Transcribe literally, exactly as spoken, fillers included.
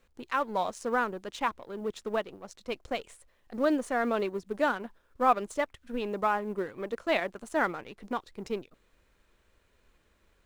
The outlaws surrounded the chapel in which the wedding was to take place, and when the ceremony was begun, Robin stepped between the bride and groom and declared that the ceremony could not continue.